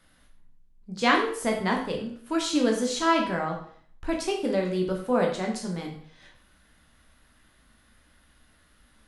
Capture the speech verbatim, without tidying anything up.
Janet said nothing, for she was a shy girl, particularly before a gentleman.